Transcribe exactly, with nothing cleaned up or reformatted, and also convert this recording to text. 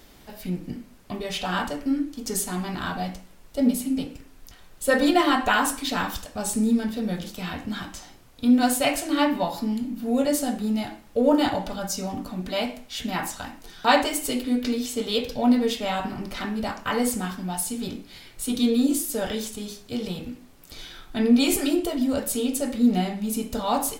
erfinden. Und wir starteten die Zusammenarbeit der Missing Link. Sabine hat das geschafft, was niemand für möglich gehalten hat. In nur sechseinhalb Wochen wurde Sabine ohne Operation komplett schmerzfrei. Heute ist sie glücklich, sie lebt ohne Beschwerden und kann wieder alles machen, was sie will. Sie genießt so richtig ihr Leben. Und in diesem Interview erzählt Sabine, wie sie trotz